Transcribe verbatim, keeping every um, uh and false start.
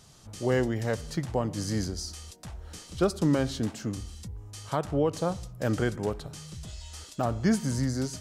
where we have tick-borne diseases. Just to mention two, hot water and red water. Now, these diseases